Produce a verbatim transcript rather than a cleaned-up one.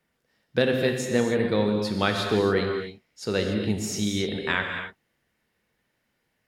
benefits. Then we're going to go into my story so that you can see and act